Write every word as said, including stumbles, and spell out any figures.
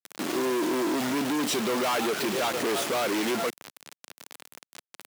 u, u buduće događati takve stvari ili ipak